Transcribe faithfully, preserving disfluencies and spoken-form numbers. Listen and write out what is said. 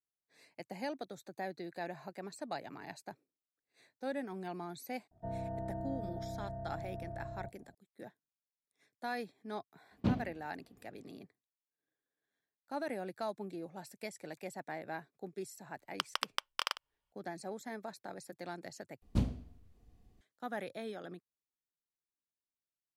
että helpotusta täytyy käydä hakemassa bajamajasta. Toinen ongelma on se, että kuumuus saattaa heikentää harkintakykyä. Tai, no, kaverilla ainakin kävi niin. Kaveri oli kaupunkijuhlassa keskellä kesäpäivää, kun pissahat äiski. Kuten se usein vastaavissa tilanteissa tekee. Kaveri ei ole mikään.